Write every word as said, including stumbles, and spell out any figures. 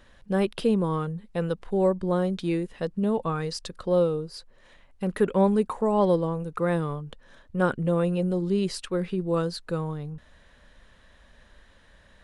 Night came on, and the poor blind youth had no eyes to close, and could only crawl along the ground, not knowing in the least where he was going.